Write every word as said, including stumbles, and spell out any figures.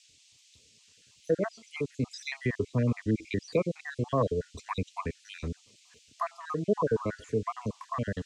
The Massachusetts Superior Family reached its seventh year of horror in twenty twenty-one, but there are more arrests for violent crimes